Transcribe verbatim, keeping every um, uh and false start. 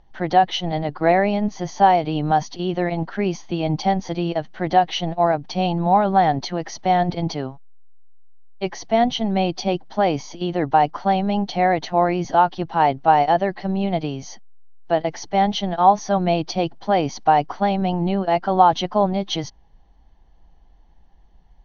production. An agrarian society must either increase the intensity of production or obtain more land to expand into. Expansion may take place either by claiming territories occupied by other communities, but expansion also may take place by claiming new ecological niches.